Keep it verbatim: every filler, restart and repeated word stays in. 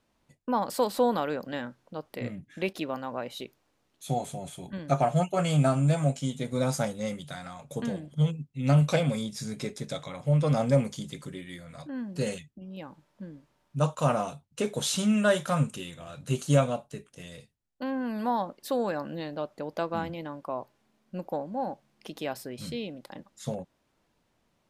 まあ、そう、そうなるよね。だって、うん。歴は長いし。そうそうそう。だうん。から本当に何でも聞いてくださいね、みたいなことを、うん。ほん何回も言い続けてたから、本当何でも聞いてくれるようになっうん。て、いいやん。うん。だから結構信頼関係が出来上がってて、うん、まあ、そうやんね。だってお互いうん、になんか、向こうも聞きやすいうん、し、みたいな。そう。